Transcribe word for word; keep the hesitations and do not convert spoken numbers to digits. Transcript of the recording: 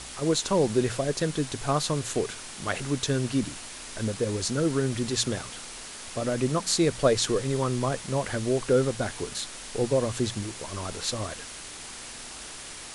I was told that if I attempted to pass on foot, my head would turn giddy, and that there was no room to dismount, but I did not see a place where anyone might not have walked over backwards, or got off his mule on either side.